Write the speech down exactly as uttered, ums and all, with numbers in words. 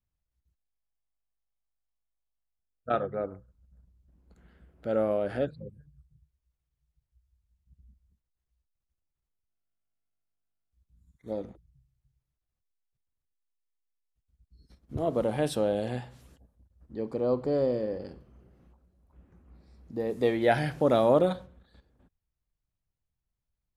Claro, claro. Pero es eso. Claro. No, pero es eso, es. Yo creo que de, de viajes por ahora,